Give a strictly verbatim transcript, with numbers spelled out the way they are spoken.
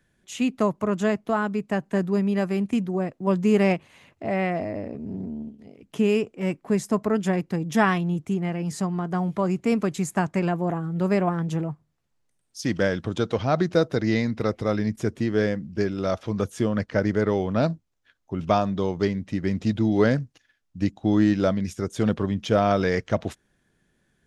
Cito progetto Habitat duemilaventidue, vuol dire eh, che eh, questo progetto è già in itinere, insomma, da un po' di tempo e ci state lavorando, vero Angelo? Sì, beh, il progetto Habitat rientra tra le iniziative della Fondazione Cari Verona, col bando venti ventidue, di cui l'amministrazione provinciale è capofila